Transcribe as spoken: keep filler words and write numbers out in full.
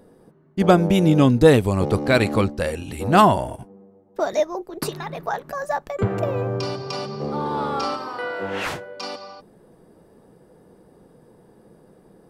I bambini non devono toccare i coltelli, no! Volevo cucinare qualcosa per te.